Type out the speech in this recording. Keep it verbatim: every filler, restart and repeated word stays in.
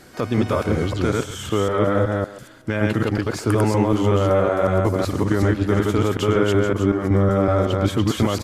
Ostatnimi metapy też e, miałem kilka takich sezonów, że po prostu robiłem jakieś rzeczy, żeby, żeby się utrzymać